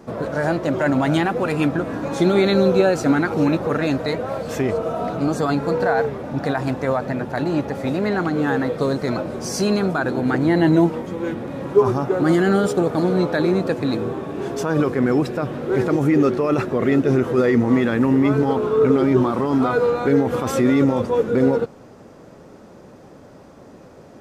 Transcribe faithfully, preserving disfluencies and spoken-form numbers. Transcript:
Rezan temprano. Mañana, por ejemplo, si uno viene en un día de semana común y corriente, sí, uno se va a encontrar con que la gente va a tener talit, tefilim en la mañana y todo el tema. Sin embargo, mañana no. Ajá. Mañana no nos colocamos ni talit ni tefilim. ¿Sabes lo que me gusta? Que estamos viendo todas las corrientes del judaísmo. Mira, en un mismo, en una misma ronda, vemos hasidismo, vemos